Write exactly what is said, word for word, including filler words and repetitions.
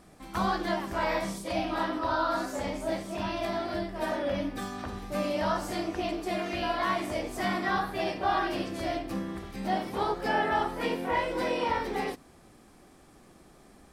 On the first day my mom says the tale of Corinne, we all soon came to realise it's an awfully bonny tune. The folk are awfully friendly and there's